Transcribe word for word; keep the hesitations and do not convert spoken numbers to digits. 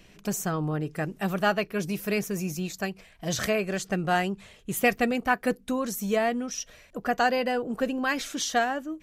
Mónica, a verdade é que as diferenças existem, as regras também, e certamente há catorze anos o Qatar era um bocadinho mais fechado